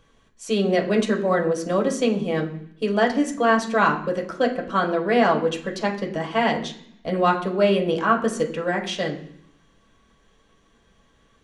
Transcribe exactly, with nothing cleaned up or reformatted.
Seeing that Winterbourne was noticing him, he let his glass drop with a click upon the rail which protected the hedge, and walked away in the opposite direction.